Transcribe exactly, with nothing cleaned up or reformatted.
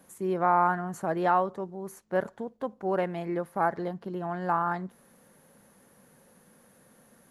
Si va, non so, di autobus per tutto oppure è meglio farli anche lì online?